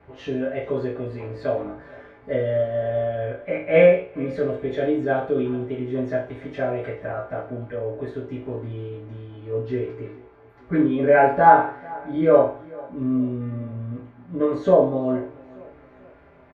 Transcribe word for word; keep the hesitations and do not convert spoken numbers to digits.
e cose così, insomma. Eh, e, e mi sono specializzato in intelligenza artificiale che tratta appunto questo tipo di, di oggetti. Quindi in realtà io mh, non so molto